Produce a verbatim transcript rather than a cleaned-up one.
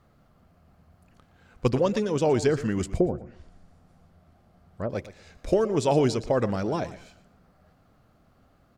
But the one thing that was always there for me was porn. Right? Like, porn was always a part of my life.